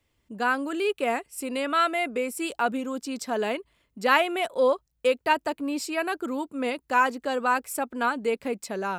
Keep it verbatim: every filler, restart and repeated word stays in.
गाङ्गुलीकेँ सिनेमामे बेसी अभिरुचि छलनि जाहिमे ओ एकटा तकनीशियनक रूपमे काज करबाक सपना देखैत छलाह।